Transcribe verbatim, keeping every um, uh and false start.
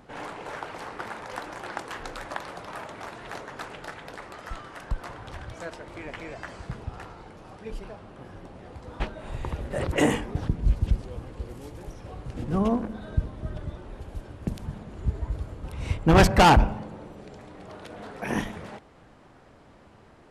Gira, gira. No. नमस्कार।